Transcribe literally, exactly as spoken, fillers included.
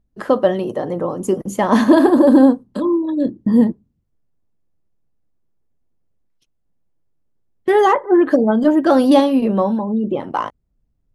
课本里的那种景象。其实它就是可能就是更烟雨蒙蒙一点吧。